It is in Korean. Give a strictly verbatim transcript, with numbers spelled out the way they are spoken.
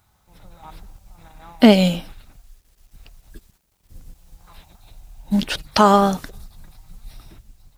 저는 안 비싸잖아요. 네. 어, 좋다.